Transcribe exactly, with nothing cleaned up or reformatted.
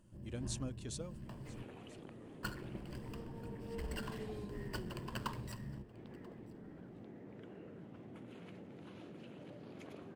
You don't smoke yourself?